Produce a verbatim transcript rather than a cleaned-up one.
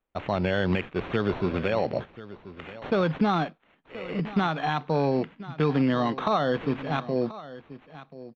on there and make the services available. So it's not it's not Apple building their own cars, it's Apple